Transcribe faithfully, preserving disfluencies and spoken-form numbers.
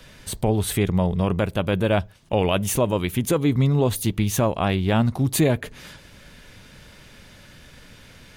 Spolu s firmou Norberta Bedera. O Ladislavovi Ficovi v minulosti písal aj Ján Kuciak.